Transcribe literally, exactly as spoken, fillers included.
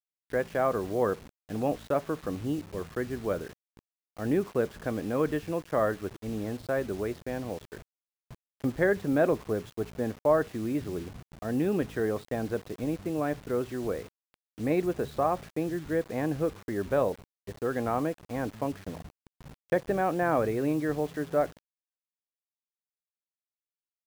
stretch out or warp, and won't suffer from heat or frigid weather. Our new clips come at no additional charge with any inside the waistband holster. Compared to metal clips which bend far too easily, our new material stands up to anything life throws your way. Made with a soft finger grip and hook for your belt, it's ergonomic and functional. Check them out now at alien gear holsters dot com.